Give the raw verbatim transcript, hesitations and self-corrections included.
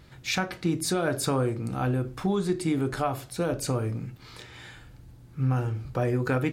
Shakti zu erzeugen, alle positive Kraft zu erzeugen. Bei Yoga